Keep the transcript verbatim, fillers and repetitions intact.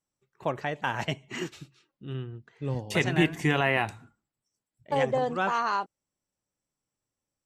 คนไข้ตายอืมเห็นผิดคืออะไรอ่ะอย่างเดินตาม